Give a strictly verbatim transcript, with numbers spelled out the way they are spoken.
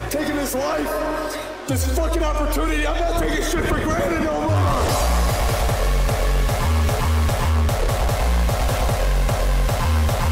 Taking this life, this fucking opportunity, I'm not taking shit for granted no more.